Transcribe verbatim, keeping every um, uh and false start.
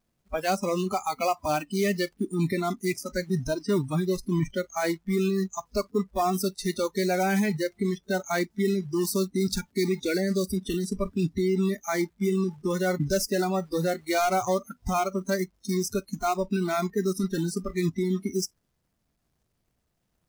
पचास रनों का आंकड़ा पार किया, जबकि उनके नाम एक शतक भी दर्ज है। वहीं दोस्तों मिस्टर आईपीएल ने अब तक कुल पाँच सौ छह चौके लगाए हैं, जबकि मिस्टर आईपीएल ने दो सौ तीन छक्के भी जड़े हैं। दोस्तों चेन्नई सुपर किंग्स टीम ने आईपीएल में दो हज़ार दस के अलावा दो हज़ार ग्यारह और अठारह तथा इक्कीस का खिताब अपने नाम के। दोस्तों चेन्नई सुपर किंग्स टीम की इस